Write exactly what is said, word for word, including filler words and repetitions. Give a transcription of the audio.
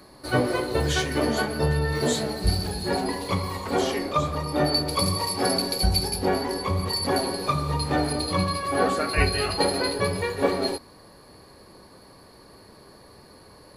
Alışıyoruz. Alışıyoruz. Forza meglio.